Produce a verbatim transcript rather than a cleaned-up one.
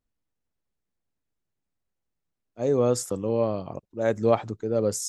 ايوه يا اسطى، اللي هو على طول قاعد لوحده كده بس.